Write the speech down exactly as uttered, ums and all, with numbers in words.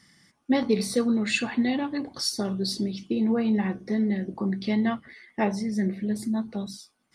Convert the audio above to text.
Ma d ilsawen ur cuḥḥen ara i uqesser d usmekti n wayen ɛeddan deg umkan-a ɛzizen fell-asen aṭas.